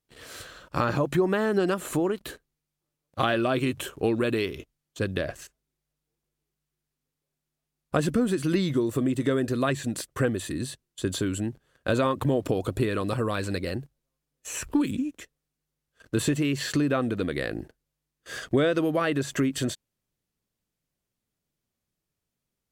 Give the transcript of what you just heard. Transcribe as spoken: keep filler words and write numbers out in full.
"I hope you're man enough for it." "I like it already," said Death. "I suppose it's legal for me to go into licensed premises," said Susan, as Ankh-Morpork appeared on the horizon again. Squeak! The city slid under them again. Where there were wider streets and